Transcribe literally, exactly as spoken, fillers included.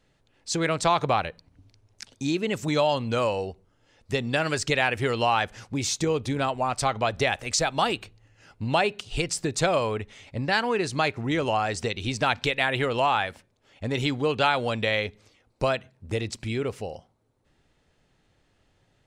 So we don't talk about it. Even if we all know that none of us get out of here alive, we still do not want to talk about death, except Mike. Mike hits the toad, and not only does Mike realize that he's not getting out of here alive and that he will die one day, but that it's beautiful.